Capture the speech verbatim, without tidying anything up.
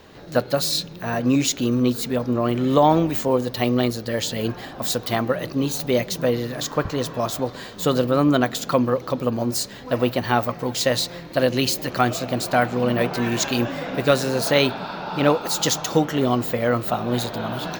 that this uh, new scheme needs to be up and running long before the timelines that they're saying of September. It needs to be expedited as quickly as possible so that within the next couple of months that we can have a process that at least the council can start rolling out the new scheme, because as I say, you know, it's just totally unfair on families at the minute.